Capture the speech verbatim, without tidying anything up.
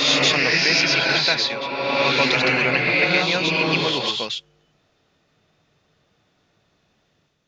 son los peces y crustáceos, otros tiburones más pequeños y moluscos.